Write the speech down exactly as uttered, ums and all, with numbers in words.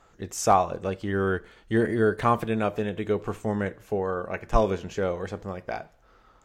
it's solid. Like you're you're you're confident enough in it to go perform it for like a television show or something like that.